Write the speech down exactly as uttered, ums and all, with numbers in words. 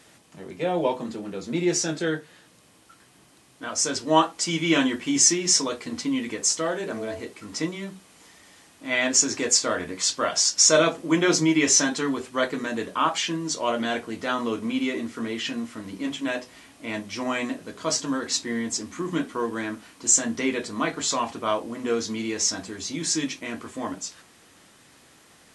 There we go. Welcome to Windows Media Center. Now it says Want T V on your P C. Select Continue to get started. I'm going to hit Continue. And it says Get Started, Express. Set up Windows Media Center with recommended options. Automatically download media information from the Internet and join the Customer Experience Improvement Program to send data to Microsoft about Windows Media Center's usage and performance.